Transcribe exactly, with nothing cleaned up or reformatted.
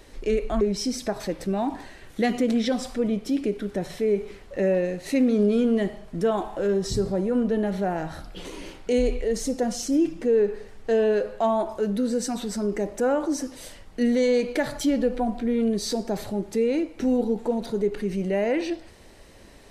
et en réussissent parfaitement. L'intelligence politique est tout à fait euh, féminine dans euh, ce royaume de Navarre. Et euh, c'est ainsi que, euh, en douze cent soixante-quatorze, les quartiers de Pampelune sont affrontés pour ou contre des privilèges.